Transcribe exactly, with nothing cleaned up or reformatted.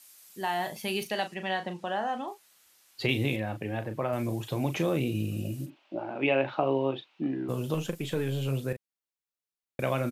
La, ¿Seguiste la primera temporada, no? Sí, sí, la primera temporada me gustó mucho y había dejado los dos episodios esos de grabaron